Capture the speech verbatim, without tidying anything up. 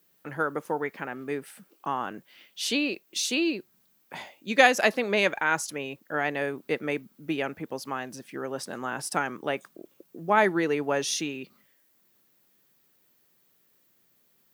on her before we kind of move on. She, she, you guys, I think may have asked me, or I know it may be on people's minds if you were listening last time, like, why really was she